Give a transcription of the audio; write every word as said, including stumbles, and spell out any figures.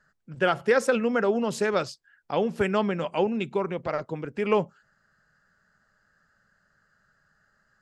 drafteas al número uno, Sebas, a un fenómeno, a un unicornio para convertirlo